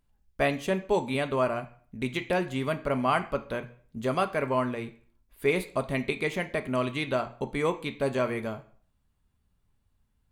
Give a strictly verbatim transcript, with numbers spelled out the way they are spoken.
ਪੈਨਸ਼ਨਭੋਗੀਆਂ ਦੁਆਰਾ ਡਿਜੀਟਲ ਜੀਵਨ ਪ੍ਰਮਾਣ ਪੱਤਰ ਜਮ੍ਹਾਂ ਕਰਵਾਉਣ ਲਈ ਫੇਸ ਔਥੈਂਟੀਕੇਸ਼ਨ ਟੈਕਨੋਲੋਜੀ ਦਾ ਉਪਯੋਗ ਕੀਤਾ ਜਾਵੇਗਾ।